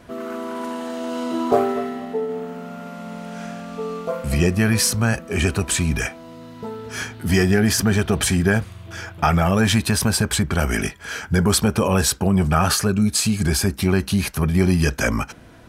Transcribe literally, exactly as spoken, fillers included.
Věděli jsme, že to přijde. Věděli jsme, že to přijde a náležitě jsme se připravili, nebo jsme to alespoň v následujících desetiletích tvrdili dětem.